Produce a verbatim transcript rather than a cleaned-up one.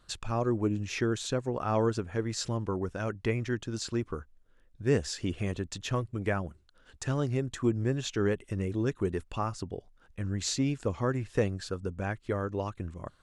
This powder would ensure several hours of heavy slumber without danger to the sleeper. This he handed to Chunk McGowan, telling him to administer it in a liquid if possible, and receive the hearty thanks of the backyard Lochinvar.